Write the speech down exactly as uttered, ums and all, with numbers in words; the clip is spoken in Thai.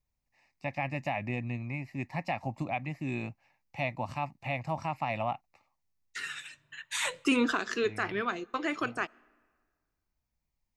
จากการจะจ่ายเดือนหนึ่งนี่คือถ้าจ่ายครบทุกแอปนี่คือแพงกว่าค่าแพงเท่าค่าไฟแล้วอะจริงค่ะคือเออจ่ายไม่ไหวต้องให้คนจ่าย